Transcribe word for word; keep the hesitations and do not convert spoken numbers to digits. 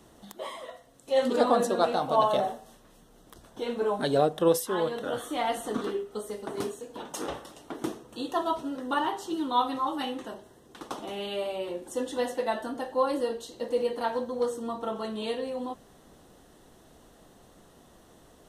Quebrou, o que aconteceu com a tampa fora. daquela? Quebrou. Aí ela trouxe Aí outra. Aí eu trouxe essa de você fazer isso aqui, ó. E tava baratinho, nove reais e noventa centavos. É, se eu não tivesse pegado tanta coisa, eu, eu teria trago duas, uma para banheiro e uma...